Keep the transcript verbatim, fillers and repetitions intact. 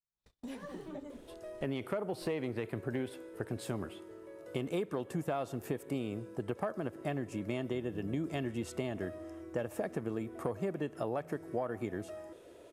and the incredible savings they can produce for consumers. In April two thousand fifteen, the Department of Energy mandated a new energy standard that effectively prohibited electric water heaters